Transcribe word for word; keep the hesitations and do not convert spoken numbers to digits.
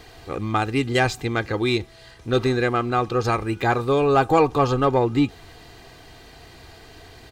Madrid, llàstima que avui no tindrem amb naltros a Ricardo, la qual cosa no vol dir